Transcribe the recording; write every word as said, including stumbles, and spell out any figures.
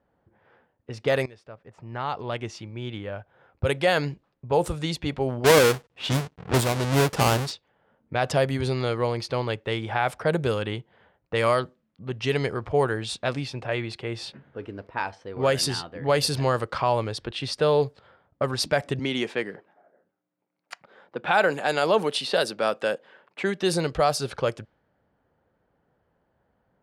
is getting this stuff. It's not legacy media. But again, both of these people were, she was on the New York Times, Matt Taibbi was in the Rolling Stone. Like, they have credibility. They are legitimate reporters, at least in Taibbi's case. Like in the past they were. Weiss is, now Weiss is more of a columnist, but she's still a respected media figure. The pattern, and I love what she says about that, truth isn't a process of collective